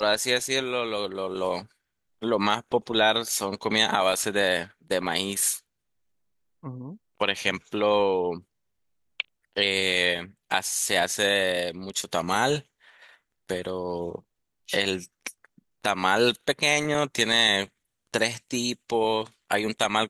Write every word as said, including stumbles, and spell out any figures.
por así decirlo, lo, lo, lo, lo más popular son comidas a base de, de maíz. Ujú. Por ejemplo, eh, ha- se hace mucho tamal, pero el tamal pequeño tiene tres tipos. Hay un tamal